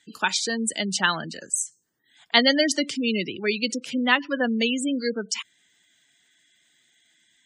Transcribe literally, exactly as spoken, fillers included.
questions, and challenges. And then there's the community, where you get to connect with an amazing group of